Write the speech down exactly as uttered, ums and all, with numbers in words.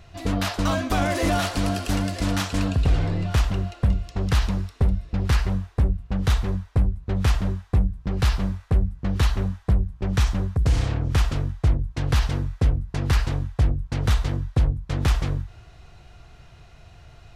I'm burning up.